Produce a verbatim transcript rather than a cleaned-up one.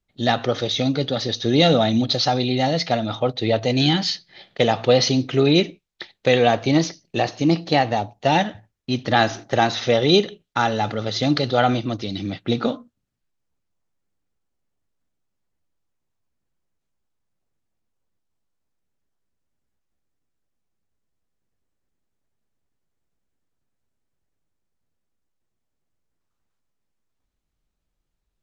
la profesión que tú has estudiado. Hay muchas habilidades que a lo mejor tú ya tenías, que las puedes incluir, pero la tienes, las tienes que adaptar y trans- transferir a la profesión que tú ahora mismo tienes. ¿Me explico?